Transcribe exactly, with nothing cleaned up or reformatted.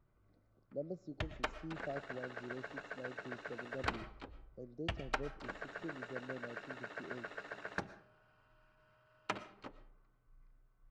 Number sequence is three five one zero six nine three seven W and date of birth is sixteenth December nineteen fifty-eight.